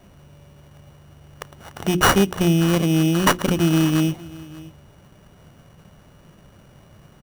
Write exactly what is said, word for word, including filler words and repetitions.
четыре три